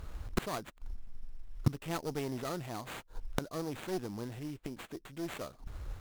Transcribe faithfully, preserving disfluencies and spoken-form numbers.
Besides, the Count will be in his own house and only see them when he thinks fit to do so.